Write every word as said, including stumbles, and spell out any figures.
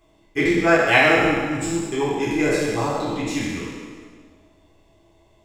এটি প্রায় এগারো ফুট উঁচু এবং এটি আছে বাহাত্তরটি ছিদ্র।